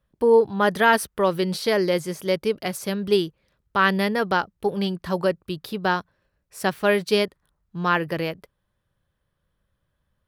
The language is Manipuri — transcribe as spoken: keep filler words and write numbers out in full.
ꯄꯨ ꯃꯗ꯭ꯔꯥꯁ ꯄ꯭ꯔꯣꯚꯤꯟꯁꯤꯌꯦꯜ ꯂꯦꯖꯤꯁꯂꯦꯇꯤꯚ ꯑꯦꯁꯦꯝꯕ꯭ꯂꯤ ꯄꯥꯟꯅꯅꯕ ꯄꯨꯛꯅꯤꯡ ꯊꯧꯒꯠꯄꯤꯈꯤꯕ ꯁꯐ꯭ꯔꯖꯦꯠ ꯃꯥꯔꯒꯔꯦꯠ